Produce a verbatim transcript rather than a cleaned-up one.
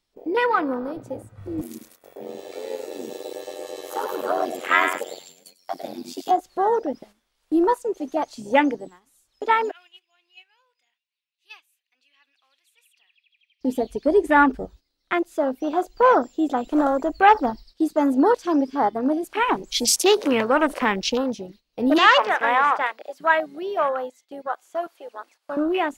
No one will notice. Sophie always has been, but then she gets bored with them. You mustn't forget she's younger than us. But I'm only one year older. Yes, and you have an older sister. Who sets a good example. And Sophie has Paul. He's like an older brother. He spends more time with her than with his parents. She's taking me a lot of time changing. And what I don't understand is why we always do what Sophie wants when we ask